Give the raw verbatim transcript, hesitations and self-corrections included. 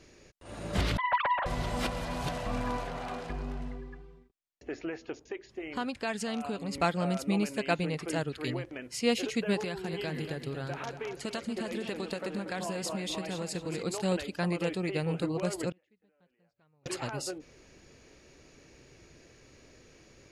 ამით კარზაიმ ქვეყნის პარლამენტს მინისტრთა კაბინეტი წარუდგინა. სიაში შვიდმეტი ახალი კანდიდატურა. ცოტა ხნით ადრე დეპუტატებმა კარზაის მიერ შეთავაზებული ოცდაოთხი კანდიდატურიდან უნდობლობა სწორედ